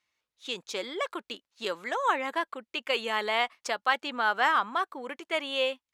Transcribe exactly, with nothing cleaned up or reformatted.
என் செல்ல குட்டி, எவ்ளோ அழகா குட்டி கையால சப்பாத்தி மாவ அம்மாக்கு உருட்டி தரியே.